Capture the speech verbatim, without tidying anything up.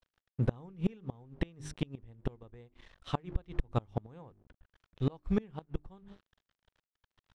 downhill mountain scheme ইভেণ্টৰ বাবে শাৰী পাতি থকাৰ সময়ত লক্ষ্মীৰ হাত দুখন